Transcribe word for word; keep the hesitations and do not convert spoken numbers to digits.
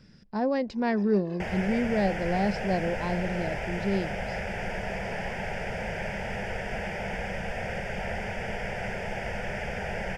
I went to my room and reread the last letter I had had from James.